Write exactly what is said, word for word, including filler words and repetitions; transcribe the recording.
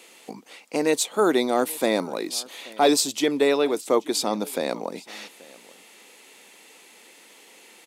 and it's hurting our families. Hi, this is Jim Daly with Focus on the Family.